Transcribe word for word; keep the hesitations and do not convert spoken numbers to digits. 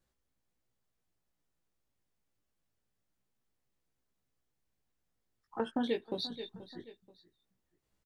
Franchement, je l'ai pas reçu.